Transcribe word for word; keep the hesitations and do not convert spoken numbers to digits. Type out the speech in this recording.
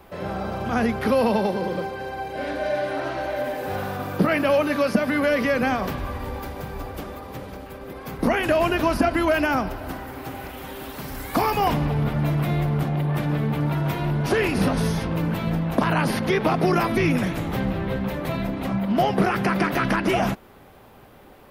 My God. Pray in the Holy Ghost everywhere here now. Pray in the Holy Ghost everywhere now. Come on. Jesus. Paraskiba buravine. Mombra kakakadia.